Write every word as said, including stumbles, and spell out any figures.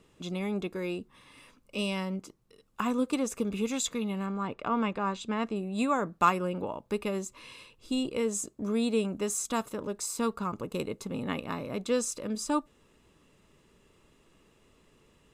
engineering degree. And I look at his computer screen and I'm like, oh my gosh, Matthew, you are bilingual, because he is reading this stuff that looks so complicated to me. And I, I, I just am so